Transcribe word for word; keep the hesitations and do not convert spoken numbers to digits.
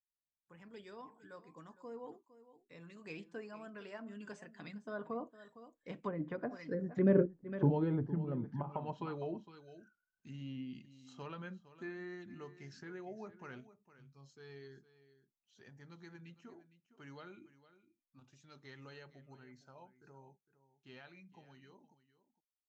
Por ejemplo, yo lo que conozco de WoW, el único que he visto, digamos, en realidad, mi único acercamiento al juego, es por el Chocas, el streamer, supongo que el streamer más famoso de WoW, y solamente lo que sé de WoW es por él. Entonces, sí, entiendo que es de nicho, pero igual, no estoy diciendo que él lo haya popularizado, pero que alguien como yo